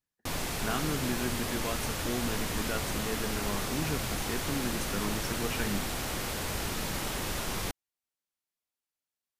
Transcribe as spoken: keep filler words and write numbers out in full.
Нам надлежит добиваться полной ликвидации ядерного оружия посредством многосторонних соглашений.